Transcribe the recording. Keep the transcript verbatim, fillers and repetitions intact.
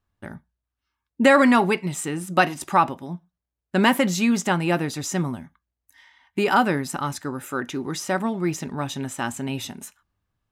There were no witnesses, but it's probable. The methods used on the others are similar. The others Oscar referred to were several recent Russian assassinations.